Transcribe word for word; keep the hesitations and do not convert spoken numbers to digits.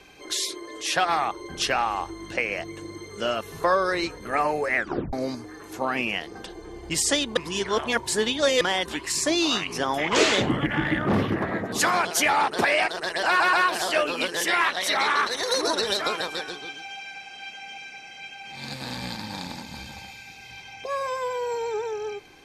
Cha Cha Pet, the furry grow-at-home friend. You see, but you look here, city magic seeds on it. Cha Cha Pet, I'll show you Cha Cha.